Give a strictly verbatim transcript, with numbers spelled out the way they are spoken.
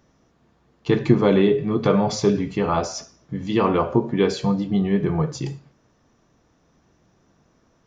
Quelques vallées, notamment celle du Queyras, virent leur population diminuer de moitié.